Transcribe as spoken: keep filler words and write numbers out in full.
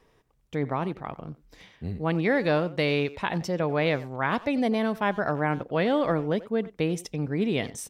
Lewy body problem. Mm. One year ago, they patented a way of wrapping the nanofiber around oil or liquid-based ingredients.